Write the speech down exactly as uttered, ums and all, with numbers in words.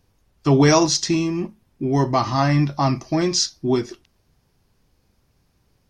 The Wales team were behind on points with